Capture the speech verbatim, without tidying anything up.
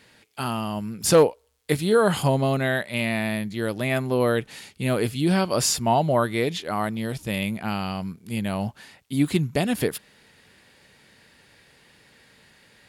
Um, so if you're a homeowner and you're a landlord, you know, if you have a small mortgage on your thing, um, you know, you can benefit.